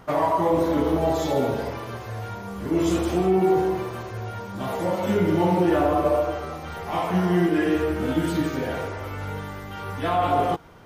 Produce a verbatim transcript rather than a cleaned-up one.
La rencontre de mensonges, et où se trouve la fortune mondiale accumulée de Lucifer. Diable